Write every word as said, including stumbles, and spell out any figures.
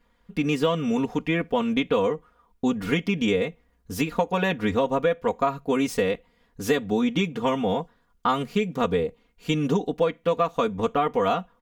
তিনিজন মূলসুঁতিৰ পণ্ডিতৰ উদ্ধৃতি দিয়ে, যিসকলে দৃঢ়ভাৱে প্ৰকাশ কৰিছে যে বৈদিক ধৰ্ম আংশিকভাৱে সিন্ধু উপত্যকা সভ্যতাৰ পৰা